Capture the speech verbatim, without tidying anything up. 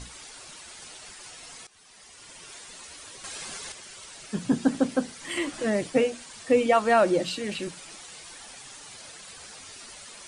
对，可以可以，要不要也试试？